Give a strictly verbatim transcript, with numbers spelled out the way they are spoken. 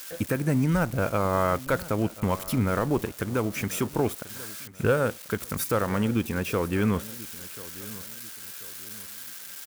И тогда не надо а, как-то вот, ну, активно работать. Тогда, в общем, все просто. Да, как там в старом анекдоте начала девяностых.